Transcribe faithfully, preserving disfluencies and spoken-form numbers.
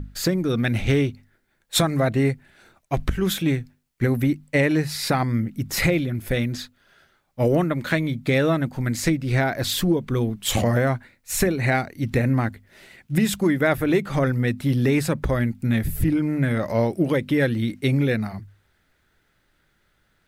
sænket, men hey, sådan var det. Og pludselig blev vi alle sammen Italien-fans. Og rundt omkring i gaderne kunne man se de her azurblå trøjer, selv her i Danmark. Vi skulle i hvert fald ikke holde med de laserpointende, filmende og uregerlige englændere.